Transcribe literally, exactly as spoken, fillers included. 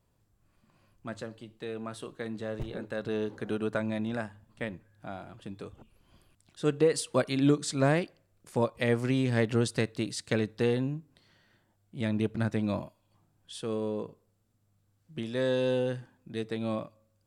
macam kita masukkan jari antara kedua-dua tangan ni lah, kan? Ha, macam tu. So that's what it looks like for every hydrostatic skeleton yang dia pernah tengok. So bila dia tengok